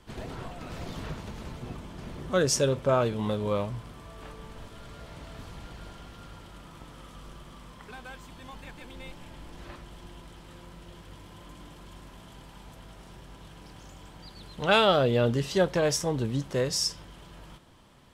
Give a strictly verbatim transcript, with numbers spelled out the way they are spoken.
Oh les salopards, ils vont m'avoir. Ah, il y a un défi intéressant de vitesse.